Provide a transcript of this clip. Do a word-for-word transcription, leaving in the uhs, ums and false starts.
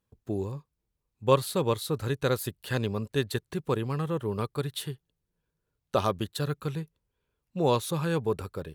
ପୁଅ ବର୍ଷ ବର୍ଷ ଧରି ତା'ର ଶିକ୍ଷା ନିମନ୍ତେ ଯେତେ ପରିମାଣର ଋଣ କରିଛି, ତାହା ବିଚାର କଲେ ମୁଁ ଅସହାୟ ବୋଧ କରେ।